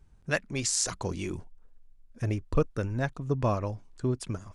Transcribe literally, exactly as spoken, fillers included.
Let me suckle you." And he put the neck of the bottle to its mouth.